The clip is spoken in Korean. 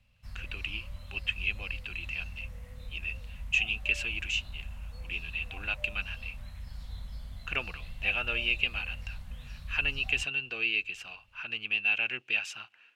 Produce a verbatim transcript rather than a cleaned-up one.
그 돌이 모퉁이의 머릿돌이 되었네. 이는 주님께서 이루신 일, 우리 눈에 놀랍기만 하네. 그러므로 내가 너희에게 말한다. 하느님께서는 너희에게서 하느님의 나라를 빼앗아